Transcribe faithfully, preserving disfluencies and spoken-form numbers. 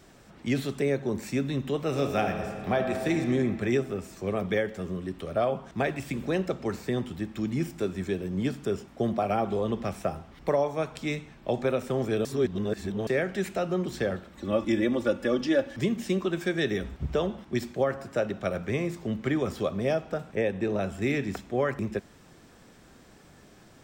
Isso tem acontecido em todas as áreas. Mais de seis mil empresas foram abertas no litoral, mais de cinquenta por cento de turistas e veranistas comparado ao ano passado. Prova que a Operação Verão deu certo e está dando certo, porque nós iremos até o dia vinte e cinco de fevereiro. Então, o esporte está de parabéns, cumpriu a sua meta, é de lazer, esporte, inter...